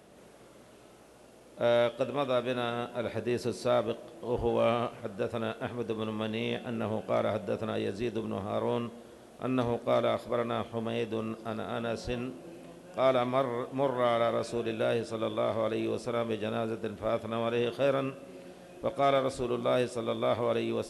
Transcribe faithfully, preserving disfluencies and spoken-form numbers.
قد مضى بنا الحديث السابق، وهو حدثنا أحمد بن منيع أنه قال حدثنا يزيد بن هارون أنه قال أخبرنا حميد عن أنس قال مر, مر على رسول الله صلى الله عليه وسلم بجنازة فأثنوا عليه خيرا، فقال رسول الله صلى الله عليه وسلم